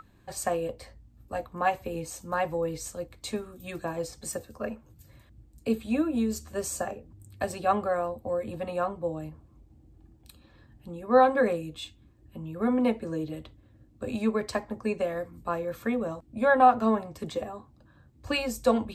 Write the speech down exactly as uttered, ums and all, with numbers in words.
say it, like my face, my voice, like to you guys specifically. If you used this site as a young girl or even a young boy, and you were underage, and you were manipulated, but you were technically there by your free will, you're not going to jail. Please don't be